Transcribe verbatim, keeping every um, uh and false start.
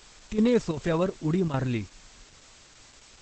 तिने सोफ्यावर उडी मारली.